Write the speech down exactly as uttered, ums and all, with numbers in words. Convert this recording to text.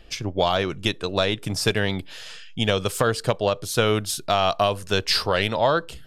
why it would get delayed, considering, you know, the first couple episodes uh, of the train arc